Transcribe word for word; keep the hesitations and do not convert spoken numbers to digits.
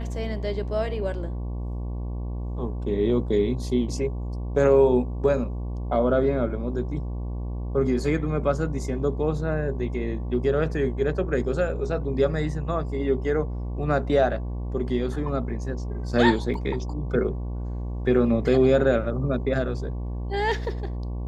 Está bien, entonces yo puedo averiguarla. Ok, ok, sí, sí. Pero bueno, ahora bien, hablemos de ti. Porque yo sé que tú me pasas diciendo cosas de que yo quiero esto, yo quiero esto, pero hay cosas, o sea, tú un día me dices, no, es que yo quiero una tiara, porque yo soy una princesa. O sea, yo sé que sí, pero, pero no te voy a regalar una tiara, o sea.